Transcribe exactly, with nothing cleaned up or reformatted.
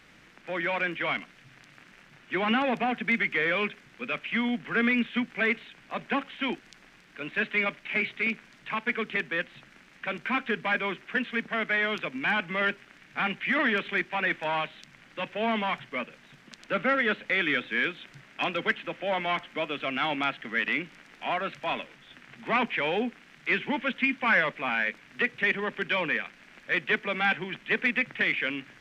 For your enjoyment. You are now about to be regaled with a few brimming soup plates of duck soup, consisting of tasty, topical tidbits concocted by those princely purveyors of mad mirth and furiously funny farce, the Four Marx Brothers. The various aliases under which the Four Marx Brothers are now masquerading are as follows. Groucho is Rufus T. Firefly, dictator of Fredonia, a diplomat whose dippy dictation